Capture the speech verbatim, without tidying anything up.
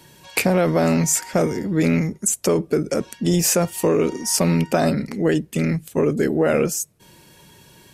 Caravans had been stopped at Giza for some time, waiting for the wares.